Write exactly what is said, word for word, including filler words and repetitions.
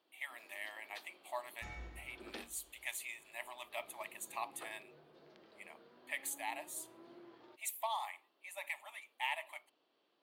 here and there, and I think part of it, Hayden, is because he's never lived up to like his top ten, you know, pick status. He's fine. He's like a really adequate